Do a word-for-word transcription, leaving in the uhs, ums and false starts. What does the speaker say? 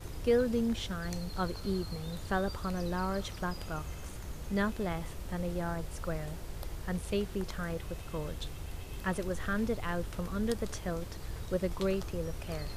Gilding shine of evening fell upon a large flat box, not less than a yard square, and safely tied with cord, as it was handed out from under the tilt with a great deal of care.